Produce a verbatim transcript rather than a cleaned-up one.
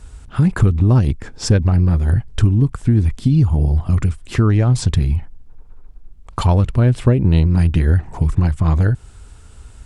"I could like," said my mother, "to look through the keyhole out of curiosity." "Call it by its right name, my dear," quoth my father.